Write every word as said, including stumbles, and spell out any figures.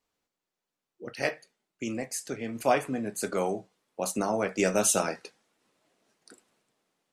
What had been next to him five minutes ago was now at the other side.